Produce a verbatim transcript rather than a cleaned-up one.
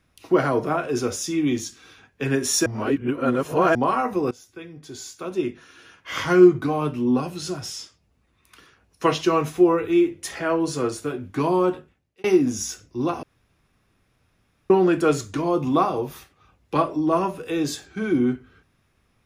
Well, that is a series in itself, and a marvelous thing to study, how God loves us. First John four eight tells us that God is love. Not only does God love, but love is who